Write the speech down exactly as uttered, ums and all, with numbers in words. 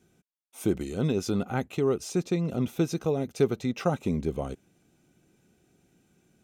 Fibion is an accurate sitting and physical activity tracking device.